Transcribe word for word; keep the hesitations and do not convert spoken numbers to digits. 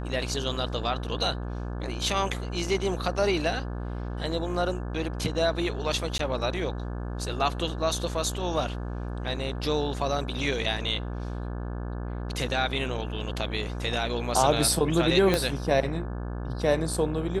İleriki sezonlarda vardır o da. Yani şu an izlediğim kadarıyla hani bunların böyle bir tedaviye ulaşma çabaları yok. İşte Last of Us'ta o var. Hani Joel falan biliyor yani bir tedavinin olduğunu, tabii tedavi olmasına abi sonunu biliyor musun hikayenin? Hikayenin sonunu biliyor